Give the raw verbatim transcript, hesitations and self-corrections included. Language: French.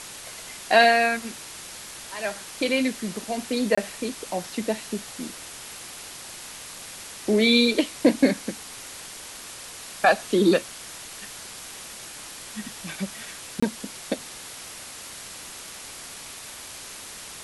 Euh, alors, quel est le plus grand pays d'Afrique en superficie? Oui, facile.